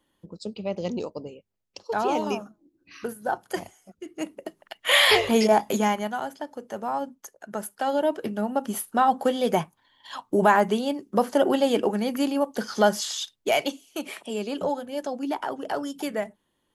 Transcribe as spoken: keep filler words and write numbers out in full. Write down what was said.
ام كلثوم كفايه تغني اغنيه تاخد فيها الليل. اه بالظبط. هي يعني انا اصلا كنت بقعد بستغرب ان هما بيسمعوا كل ده، وبعدين بفضل اقول هي الاغنيه دي ليه ما بتخلصش يعني. هي ليه الاغنيه طويله قوي قوي كده؟